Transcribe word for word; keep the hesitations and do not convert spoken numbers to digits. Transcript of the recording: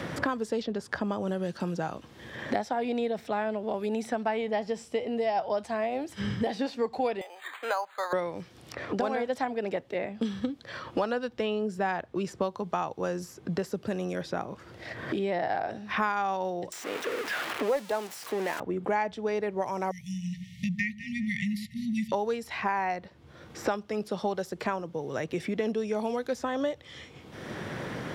This conversation just come out whenever it comes out. That's how you need a fly on the wall. We need somebody that's just sitting there at all times, that's just recording. No, for real. Don't One worry, of, the time gonna get there. One of the things that we spoke about was disciplining yourself. Yeah. How it's we're done with school now. We've graduated. We're on our. But back when we were in school, we've always had something to hold us accountable. Like if you didn't do your homework assignment,